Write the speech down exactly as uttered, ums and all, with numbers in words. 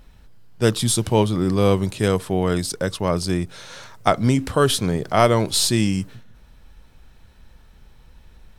that you supposedly love and care for is X Y Z. I, me personally, I don't see